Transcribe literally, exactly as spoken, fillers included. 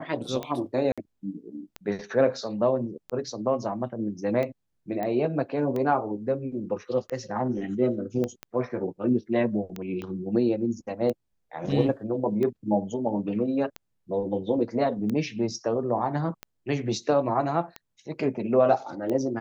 واحد بصراحه بالظبط. متابع بفرق صن داونز، فريق صن داونز عامه من زمان، من ايام ما كانوا بيلعبوا قدام برشلونه في كاس العالم للانديه من ألفين وستاشر، وطريقه لعبهم الهجوميه من زمان. يعني بقول امم. لك ان هم بيبقوا منظومه هجوميه، منظومه لعب مش بيستغلوا عنها، مش بيستغنوا عنها. فكره اللي هو لا انا لازم